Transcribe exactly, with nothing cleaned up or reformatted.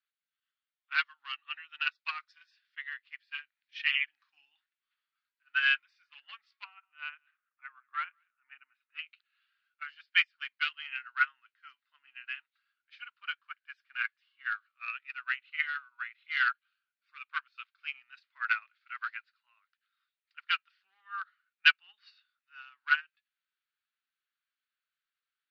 I have it run under the nest boxes, figure it keeps it shade and cool. And then this is the one spot that I regret. I made a mistake. I was just basically building it around the coop, plumbing it in. I should have put a quick disconnect here, uh, either right here or right here, for the purpose of cleaning this part out if it ever gets clogged. I've got the four nipples, the red